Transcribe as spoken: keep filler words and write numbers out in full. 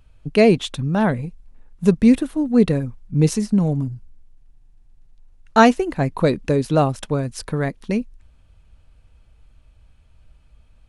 engaged to marry the beautiful widow, Missus Norman. I think I quote those last words correctly.